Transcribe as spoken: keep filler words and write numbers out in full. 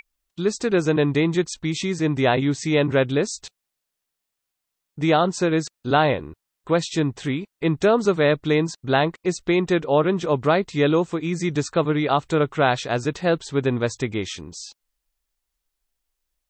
Listed as an endangered species in the I U C N Red List? The answer is lion. Question three. In terms of airplanes, blank is painted orange or bright yellow for easy discovery after a crash as it helps with investigations.